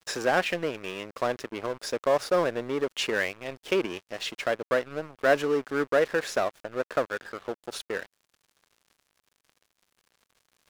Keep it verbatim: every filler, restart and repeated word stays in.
This is Ash and Amy, inclined to be homesick also and in need of cheering, and Katie, as she tried to brighten them, gradually grew bright herself and recovered her hopeful spirit.